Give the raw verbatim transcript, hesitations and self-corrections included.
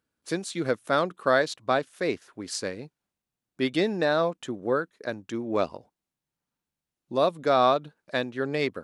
Since you have found Christ by faith, we say, begin now to work and do well. Love God and your neighbor.